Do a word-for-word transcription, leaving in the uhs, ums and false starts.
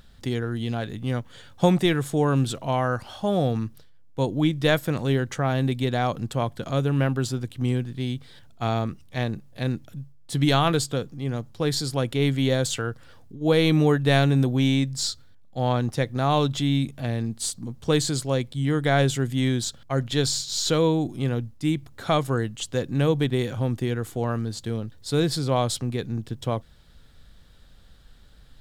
Theater United. You know, home theater forums are home, but we definitely are trying to get out and talk to other members of the community. Um, and and to be honest, uh, you know, places like A V S are way more down in the weeds on technology, and places like your guys' reviews are just so, you know, deep coverage that nobody at Home Theater Forum is doing. So this is awesome getting to talk